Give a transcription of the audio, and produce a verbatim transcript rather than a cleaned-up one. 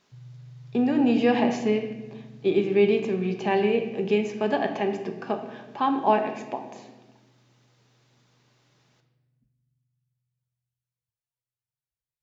Indonesia has said it is ready to retaliate against further attempts to curb palm oil exports